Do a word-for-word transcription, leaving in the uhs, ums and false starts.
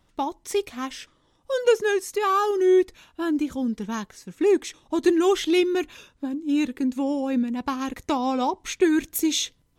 Batzig hast. Und es nützt dir auch nichts, wenn dich unterwegs verflügst. Oder noch schlimmer, wenn irgendwo in einem Bergtal abstürzt.